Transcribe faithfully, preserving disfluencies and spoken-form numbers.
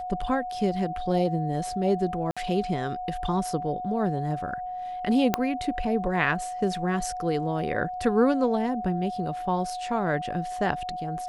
The part Kit had played in this made the dwarf hate him, if possible, more than ever, and he agreed to pay Brass, his rascally lawyer, to ruin the lad by making a false charge of theft against